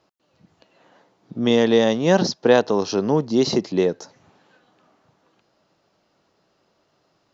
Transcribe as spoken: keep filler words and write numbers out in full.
миллионер спрятал жену десять лет